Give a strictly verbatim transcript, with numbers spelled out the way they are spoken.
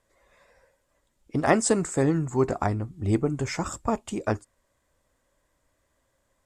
In einzelnen Fällen wurde eine lebende Schachpartie als